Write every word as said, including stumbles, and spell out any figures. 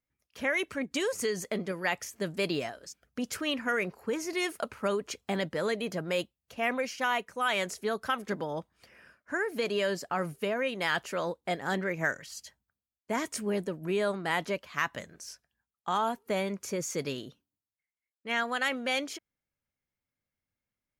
Carrie produces and directs the videos. Between her inquisitive approach and ability to make camera-shy clients feel comfortable, her videos are very natural and unrehearsed. That's where the real magic happens. Authenticity. Now, when I mention